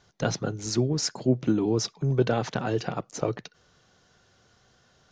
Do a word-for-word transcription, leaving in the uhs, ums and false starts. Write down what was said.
Dass man so skrupellos unbedarfte Alte abzockt.